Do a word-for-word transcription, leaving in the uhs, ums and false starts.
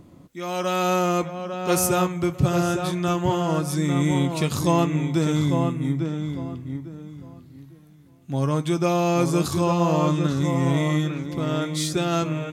یا رب قسم به پنج نمازی که خوانده ما را جدا از خانه این پنج تن